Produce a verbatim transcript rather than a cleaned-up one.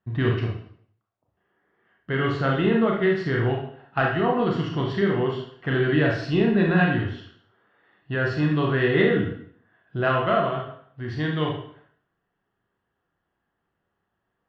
veintiocho. Pero saliendo aquel siervo, halló a uno de sus consiervos que le debía cien denarios, y haciendo de él, la ahogaba, diciendo,